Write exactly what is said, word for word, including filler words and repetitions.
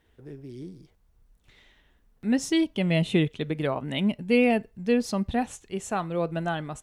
vi. Musiken vid en kyrklig begravning, det är du som präst i samråd med närmast